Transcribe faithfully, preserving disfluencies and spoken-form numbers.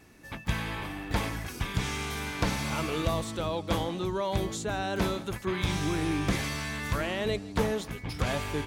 I'm a lost dog on the wrong side of the freeway, frantic as the traffic